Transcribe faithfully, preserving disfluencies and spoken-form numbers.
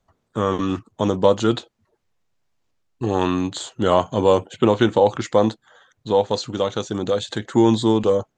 ähm, on a budget. Und ja, aber ich bin auf jeden Fall auch gespannt. So auch, was du gesagt hast, eben mit der Architektur und so, da